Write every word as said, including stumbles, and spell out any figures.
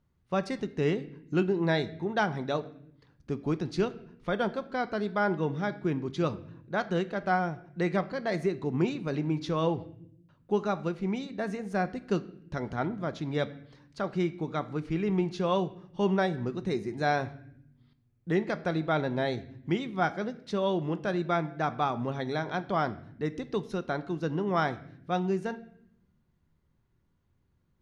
Và trên thực tế, lực lượng này cũng đang hành động. Từ cuối tuần trước, phái đoàn cấp cao Taliban gồm hai quyền bộ trưởng đã tới Qatar để gặp các đại diện của Mỹ và Liên minh châu Âu. Cuộc gặp với phía Mỹ đã diễn ra tích cực, thẳng thắn và chuyên nghiệp, trong khi cuộc gặp với phía Liên minh châu Âu hôm nay mới có thể diễn ra. Đến gặp Taliban lần này, Mỹ và các nước châu Âu muốn Taliban đảm bảo một hành lang an toàn để tiếp tục sơ tán công dân nước ngoài và người dân